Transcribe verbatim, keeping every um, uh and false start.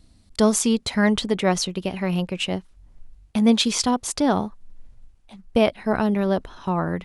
Dulcie turned to the dresser to get her handkerchief, and then she stopped still and bit her underlip hard.